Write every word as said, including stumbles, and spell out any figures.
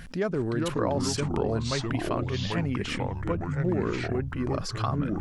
The other words were all simple and might be found in any issue, but more would be less common.